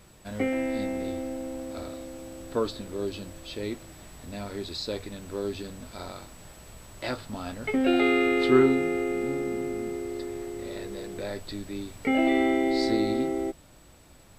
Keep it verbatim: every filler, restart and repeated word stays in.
in the uh, first inversion shape, and now here's a second inversion uh, F minor through, and then back to the C,